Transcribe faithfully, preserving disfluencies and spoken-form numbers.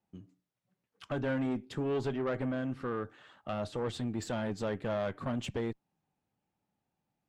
Are there any tools that you recommend for uh, sourcing besides like uh, Crunchbase?